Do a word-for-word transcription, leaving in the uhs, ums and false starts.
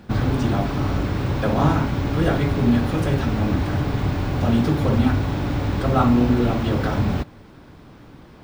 จริงๆแล้วแต่ว่าก็อยากให้คุณเนี่ยเข้าใจทางเราเหมือนกันตอนนี้ทุกคนเนี่ยกำลังลงเรือลำเดียวกัน